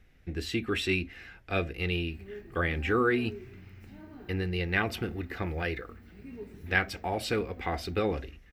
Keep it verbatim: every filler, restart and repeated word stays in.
the secrecy of any grand jury, and then the announcement would come later. That's also a possibility.